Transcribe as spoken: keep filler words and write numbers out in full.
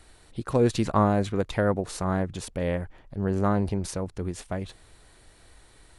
He closed his eyes with a terrible sigh of despair, and resigned himself to his fate.